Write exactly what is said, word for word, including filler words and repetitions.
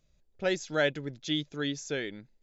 Place red with G three soon.